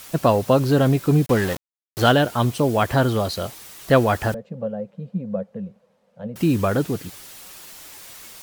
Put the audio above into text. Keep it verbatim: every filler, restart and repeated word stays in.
तें पावोवपाक जर आमी कमी पडले, जाल्यार आमचो वाठार जो आसा, त्या वाठाराची भलायकी ही इबाडटली, आनी ती इबाडत वतली.